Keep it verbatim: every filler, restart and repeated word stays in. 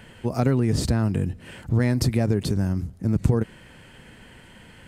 utterly astounded, ran together to them in the port.